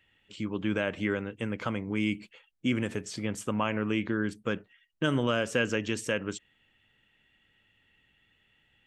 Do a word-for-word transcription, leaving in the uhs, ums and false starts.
he will do that here in the in the coming week, even if it's against the minor leaguers. But nonetheless, as I just said, was